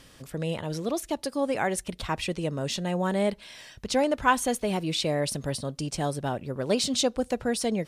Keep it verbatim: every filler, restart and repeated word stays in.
for me, and I was a little skeptical the artist could capture the emotion I wanted. But during the process, they have you share some personal details about your relationship with the person you're